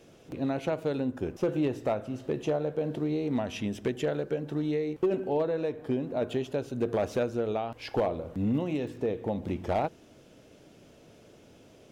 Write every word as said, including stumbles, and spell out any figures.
în așa fel încât să fie stații speciale pentru ei, mașini speciale pentru ei, în orele când aceștia se deplasează la școală. Nu este complicat.